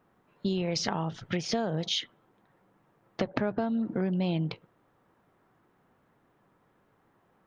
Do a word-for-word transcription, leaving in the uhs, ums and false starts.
years of research, the problem remained.